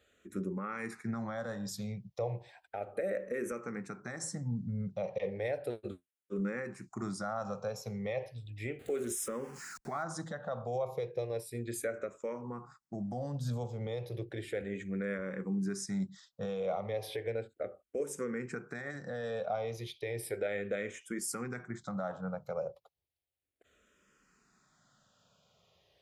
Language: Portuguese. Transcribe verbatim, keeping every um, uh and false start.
e tudo mais, que não era isso. Então, até exatamente, até esse é, é, método, né, de cruzados, até esse método de imposição, quase que acabou afetando, assim, de certa forma, o bom desenvolvimento do cristianismo, né, vamos dizer assim, é, ameaça chegando a, a, possivelmente até é, a existência da, da instituição e da cristandade, né, naquela época.